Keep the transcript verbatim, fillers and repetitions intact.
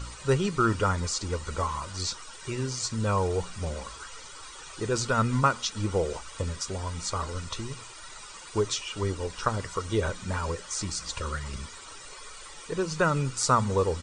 The Hebrew dynasty of the gods is no more. It has done much evil in its long sovereignty, which we will try to forget now it ceases to reign. It has done some little